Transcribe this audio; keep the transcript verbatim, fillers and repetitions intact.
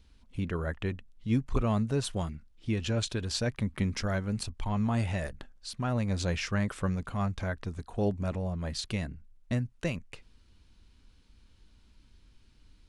he directed. "You put on this one." He adjusted a second contrivance upon my head, smiling as I shrank from the contact of the cold metal on my skin. "And think."